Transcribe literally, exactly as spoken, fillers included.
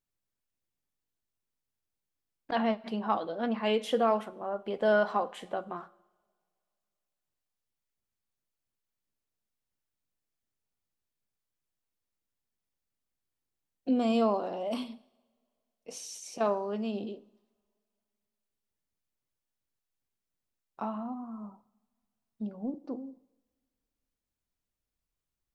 那还挺好的。那你还吃到什么别的好吃的吗？没有哎，小鹅你哦，牛肚